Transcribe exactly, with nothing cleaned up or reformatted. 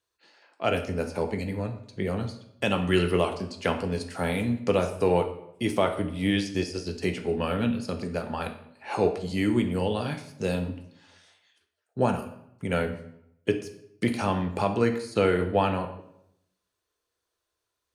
I don't think that's helping anyone, to be honest. And I'm really reluctant to jump on this train. But I thought if I could use this as a teachable moment and something that might help you in your life, then why not? You know, it's become public, so why not